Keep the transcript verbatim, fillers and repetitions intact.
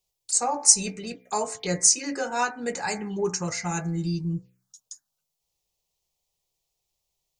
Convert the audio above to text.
Zorzi blieb auf der Zielgeraden mit einem Motorschaden liegen.